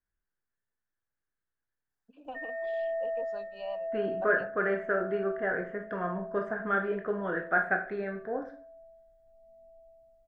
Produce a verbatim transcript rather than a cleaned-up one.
Es que soy bien, Sí, por, también. por eso digo que a veces tomamos cosas más bien como de pasatiempos